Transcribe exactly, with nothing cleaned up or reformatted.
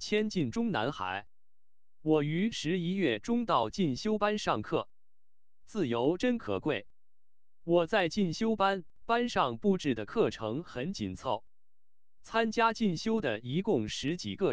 迁进中南海。我于十一月中到进修班上课，自由真可贵。我在进修班，班上布置的课程很紧凑，参加进修的一共十几个